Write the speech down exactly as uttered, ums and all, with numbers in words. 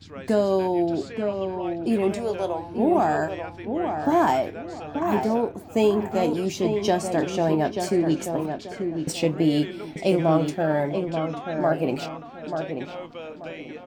go, go, you know, do a little more, more. But I don't think that you should just start showing up two weeks later. Two weeks should be a long-term, a long-term marketing, marketing.